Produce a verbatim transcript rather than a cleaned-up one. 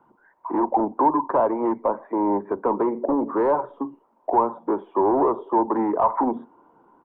Eu, com todo carinho e paciência, também converso com as pessoas sobre a função